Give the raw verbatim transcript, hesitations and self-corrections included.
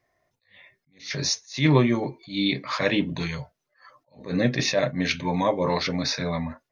Між Сцілою й Харібдою — опинитися між двома ворожими силами